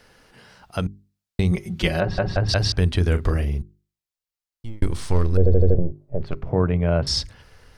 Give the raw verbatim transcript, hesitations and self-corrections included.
Amazing guest has been to their brain. Thank you for listening and supporting us.